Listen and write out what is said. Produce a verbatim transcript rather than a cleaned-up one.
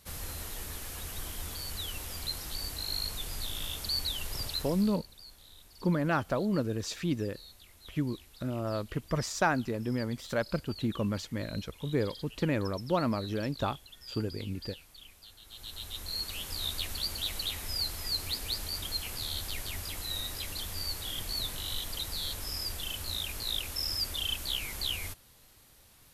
fondo come è nata una delle sfide più, uh, più pressanti nel duemilaventitré per tutti i e-commerce manager, ovvero ottenere una buona marginalità sulle vendite.